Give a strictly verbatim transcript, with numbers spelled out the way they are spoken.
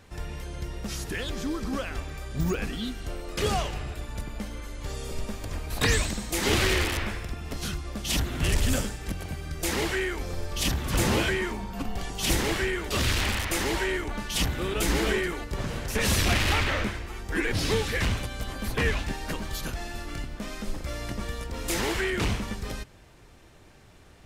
Stand your ground. Ready? Go!